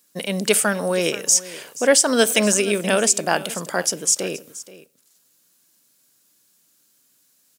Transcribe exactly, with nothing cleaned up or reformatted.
in different ways. What are some of the things that you've noticed about different parts of the state?